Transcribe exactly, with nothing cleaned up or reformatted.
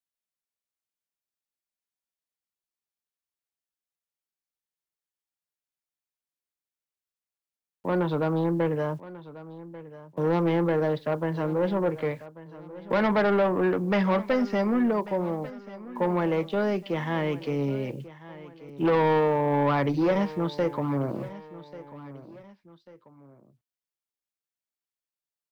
Bueno, eso también es verdad. Bueno, eso también es verdad. Eso también es verdad. Yo estaba pensando eso porque, bueno, pero lo, lo- mejor pensémoslo como, como el hecho de que, ajá, de que lo harías, no sé, como,